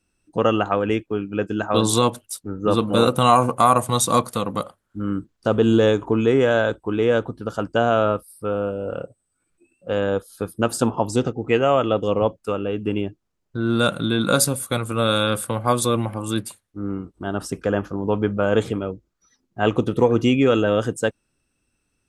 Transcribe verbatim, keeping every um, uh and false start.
القرى اللي حواليك والبلاد اللي حواليك. بالظبط بالظبط، بالظبط اه. بدأت أنا أعرف, أعرف ناس أكتر بقى. مم. طب الكلية الكلية كنت دخلتها في آه، في في نفس محافظتك وكده، ولا اتغربت، ولا ايه الدنيا؟ لا للأسف كان في في محافظة غير محافظتي. امم مع نفس الكلام، في الموضوع بيبقى رخم قوي. هل كنت بتروح وتيجي، ولا واخد سكن؟